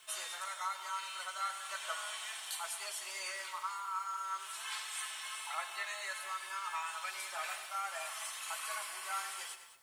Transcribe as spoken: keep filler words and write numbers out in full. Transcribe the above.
अस्य श्री महा आंजनेय स्वामिनः नवनीत अलंकार अर्चन पूजा